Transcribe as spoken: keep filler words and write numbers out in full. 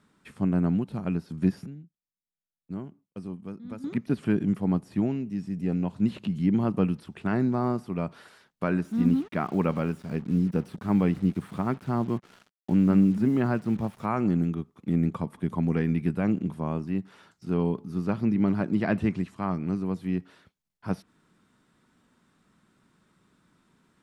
von deiner Mutter alles wissen? Ne? Also was, was Mhm. gibt es für Informationen, die sie dir noch nicht gegeben hat, weil du zu klein warst oder weil es dir Mhm. nicht ga oder weil es halt nie dazu kam, weil ich nie gefragt habe? Und dann sind mir halt so ein paar Fragen in den, ge in den Kopf gekommen oder in die Gedanken quasi. So, so Sachen, die man halt nicht alltäglich fragen. Ne? Sowas wie, hast